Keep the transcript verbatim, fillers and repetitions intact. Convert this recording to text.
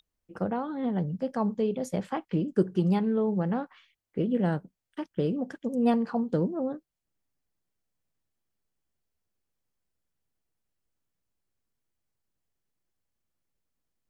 ở đó hay là những cái công ty đó sẽ phát triển cực kỳ nhanh luôn, và nó kiểu như là phát triển một cách nhanh không tưởng luôn á.